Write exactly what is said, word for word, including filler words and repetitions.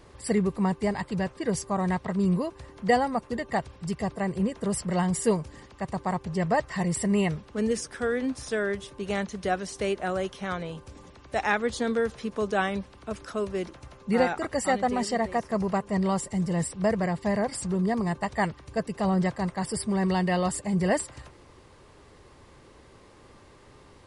Seribu kematian akibat virus corona per minggu dalam waktu dekat jika tren ini terus berlangsung, kata para pejabat hari Senin. When this current surge began to devastate L A County, the average number of people dying of COVID. Direktur Kesehatan Masyarakat Kabupaten Los Angeles, Barbara Ferrer, sebelumnya mengatakan ketika lonjakan kasus mulai melanda Los Angeles,